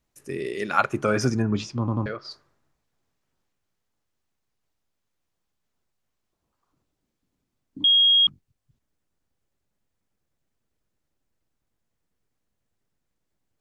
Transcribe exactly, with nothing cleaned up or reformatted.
este, el arte y todo eso, tienes muchísimos museos.